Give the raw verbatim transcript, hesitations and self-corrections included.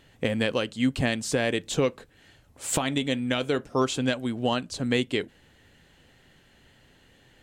and that, like UConn said, it took finding another person that we want to make it.